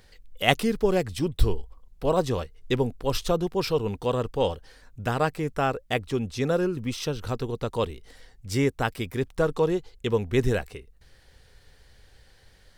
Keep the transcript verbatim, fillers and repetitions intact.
একের পর এক যুদ্ধ, পরাজয় এবং পশ্চাদপসরণ করার পর, দারাকে তার একজন জেনারেল বিশ্বাসঘাতকতা করে, যে তাকে গ্রেপ্তার করে এবং বেঁধে রাখে।